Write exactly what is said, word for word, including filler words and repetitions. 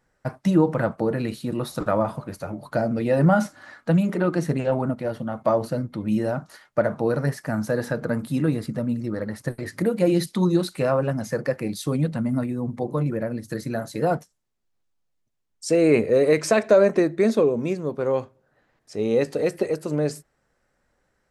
activo para poder elegir los trabajos que estás buscando. Y además, también creo que sería bueno que hagas una pausa en tu vida para poder descansar, estar tranquilo y así también liberar estrés. Creo que hay estudios que hablan acerca que el sueño también ayuda un poco a liberar el estrés y la ansiedad. Sí, e- exactamente, pienso lo mismo, pero sí, esto, este, estos meses